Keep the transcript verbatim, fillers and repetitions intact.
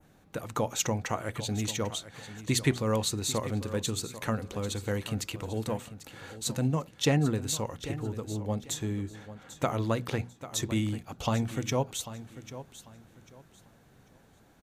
that have got strong track records in these jobs. These people are also the sort of individuals that the current employers are very keen to keep a hold of. So they're not generally the sort of people that will want to, that are likely to be applying for jobs.